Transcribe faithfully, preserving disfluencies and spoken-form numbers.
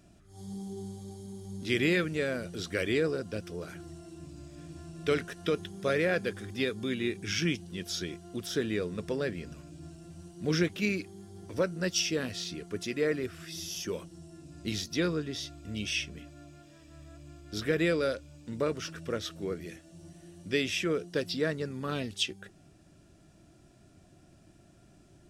Деревня сгорела дотла. Только тот порядок, где были житницы, уцелел наполовину. Мужики в одночасье потеряли все и сделались нищими. Сгорела бабушка Прасковья, да еще Татьянин мальчик.